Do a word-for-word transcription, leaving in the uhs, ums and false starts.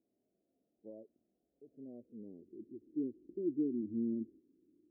But it's an awesome knife. It just feels so good in the hand.